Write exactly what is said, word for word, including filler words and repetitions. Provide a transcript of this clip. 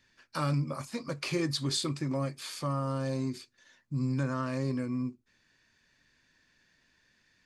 And I think my kids were something like five, nine, and